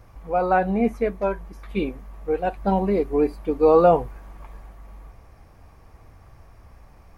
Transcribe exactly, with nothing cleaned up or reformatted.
While uneasy about this Jim reluctantly agrees to go along.